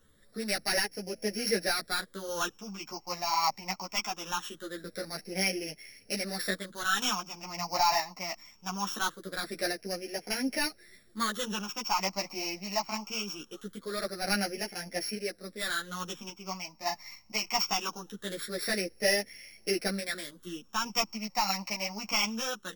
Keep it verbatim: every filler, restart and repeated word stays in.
Quindi a Palazzo Bottarisi ho già aperto al pubblico con la Pinacoteca del lascito del dottor Martinelli e le mostre temporanee. Oggi andiamo a inaugurare anche la mostra fotografica alla tua Villafranca, ma oggi è un giorno speciale perché i villafranchesi e tutti coloro che verranno a Villafranca si riapproprieranno definitivamente del castello con tutte le sue salette e i camminamenti. Tante attività anche nel weekend.